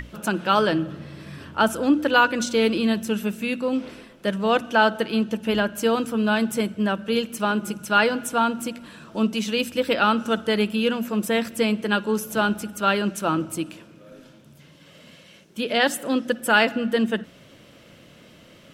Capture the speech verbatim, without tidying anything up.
Sankt Gallen. Als Unterlagen stehen Ihnen zur Verfügung der Wortlaut der Interpellation vom neunzehnten April zweitausendzweiundzwanzig und die schriftliche Antwort der Regierung vom sechzehnten August zweitausendzweiundzwanzig. Die Erstunterzeichnenden